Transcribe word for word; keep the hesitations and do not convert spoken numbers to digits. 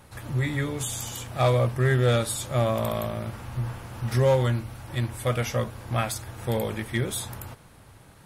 We use our previous uh, drawing in Photoshop mask for diffuse.